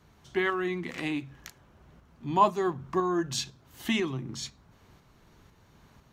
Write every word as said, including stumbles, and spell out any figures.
bearing a mother bird's feelings.